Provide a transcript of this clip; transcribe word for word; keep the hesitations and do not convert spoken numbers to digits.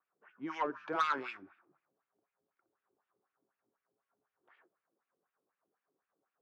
You are dying.